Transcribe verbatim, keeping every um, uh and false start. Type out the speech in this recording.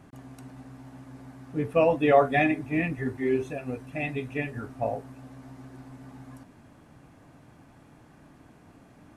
We fold the organic ginger juice in with candied ginger pulp.